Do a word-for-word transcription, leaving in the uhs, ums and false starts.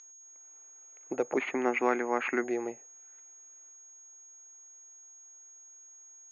Допустим, назвали ваш любимый.